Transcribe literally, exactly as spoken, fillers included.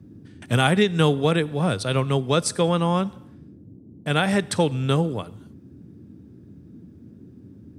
And I didn't know what it was. I don't know what's going on. And I had told no one.